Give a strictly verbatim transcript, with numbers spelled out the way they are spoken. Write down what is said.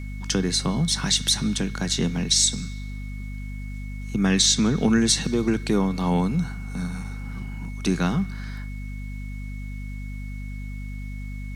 육 절에서 사십삼 절까지의 말씀, 이 말씀을 오늘 새벽을 깨어 나온 우리가